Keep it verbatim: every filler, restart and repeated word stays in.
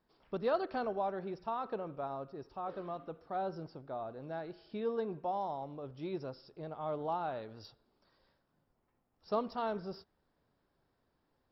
But the other kind of water he's talking about is talking about the presence of God and that healing balm of Jesus in our lives. Sometimes this